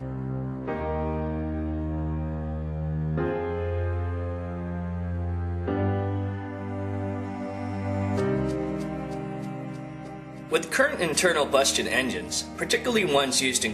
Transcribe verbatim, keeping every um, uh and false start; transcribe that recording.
With current internal combustion engines, particularly ones used in